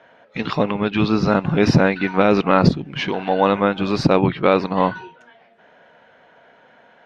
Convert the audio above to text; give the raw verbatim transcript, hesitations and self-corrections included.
این خانومه جزو زنهای سنگین وزن محسوب میشه و مامان من جزو سبک وزنها.